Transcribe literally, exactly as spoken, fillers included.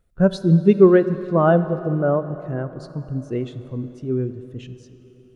Perhaps the invigorating climate of the mountain camp was compensation for material deficiency.